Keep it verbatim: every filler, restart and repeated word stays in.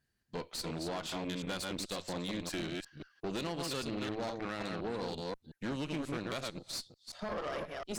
books and watching investment stuff on YouTube. Well, then all of a sudden, when you're walking around in the world, you're looking for investments. Totally. You